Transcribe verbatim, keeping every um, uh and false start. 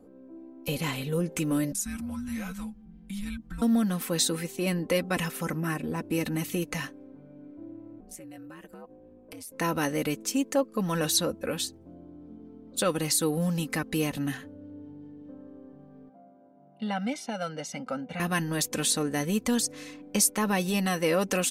Era el último en ser moldeado, y el plomo no fue suficiente para formar la piernecita. Sin embargo, estaba derechito como los otros, sobre su única pierna. La mesa donde se encontraban nuestros soldaditos estaba llena de otros